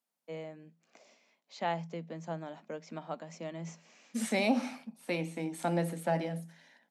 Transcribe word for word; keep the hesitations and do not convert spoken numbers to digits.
Eh, ya estoy pensando en las próximas vacaciones. Sí, sí, sí, son necesarias.